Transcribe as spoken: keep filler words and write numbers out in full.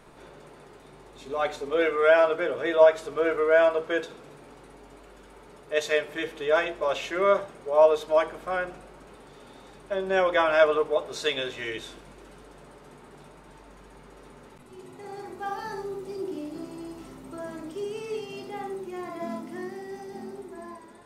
She likes to move around a bit, or he likes to move around a bit. S M fifty-eight by Shure wireless microphone. And now we're going to have a look what the singers use.